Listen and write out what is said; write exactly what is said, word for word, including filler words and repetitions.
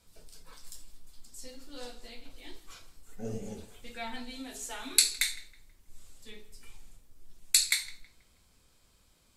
Tilbyder dæk igen. Det gør han lige med det samme. Dygtig.